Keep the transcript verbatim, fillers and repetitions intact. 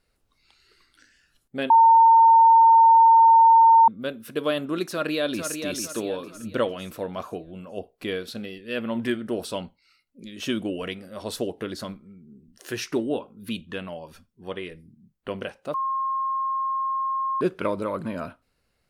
Men Men för det var ändå liksom realistiskt och bra information. Och så ni, även om du då som tjugo-åring har svårt att liksom förstå vidden av vad det är de berättar. Det är ett bra dragningar.